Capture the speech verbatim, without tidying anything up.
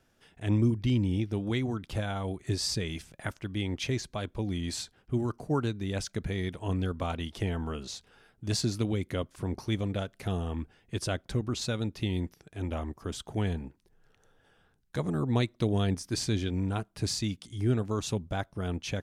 And Mudini, the wayward cow, is safe after being chased by police who recorded the escapade on their body cameras. This is The Wake Up from Cleveland dot com. It's October seventeenth, and I'm Chris Quinn. Governor Mike DeWine's decision not to seek universal background check